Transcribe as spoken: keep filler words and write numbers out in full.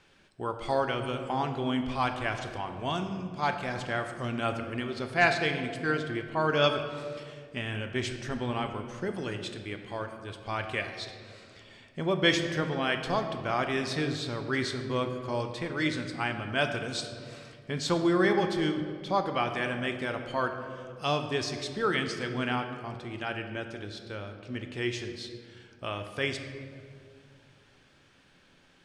We're a part of an ongoing podcast-a-thon, one podcast after another. And it was a fascinating experience to be a part of. And uh, Bishop Trimble and I were privileged to be a part of this podcast. And what Bishop Trimble and I talked about is his uh, recent book called ten Reasons I'm a Methodist. And so we were able to talk about that and make that a part of this experience that went out onto United Methodist uh, Communications uh, Facebook.